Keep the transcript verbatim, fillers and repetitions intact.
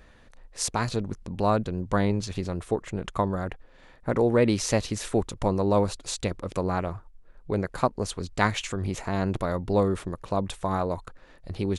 spattered with the blood and brains of his unfortunate comrade, had already set his foot upon the lowest step of the ladder, when the cutlass was dashed from his hand by a blow from a clubbed firelock, and he was